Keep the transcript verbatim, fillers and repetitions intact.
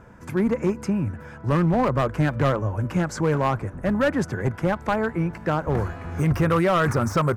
three to eighteen. Learn more about Camp Dartlow and Camp Sway Locken and register at campfire inc dot org. In Kendall Yards on Summit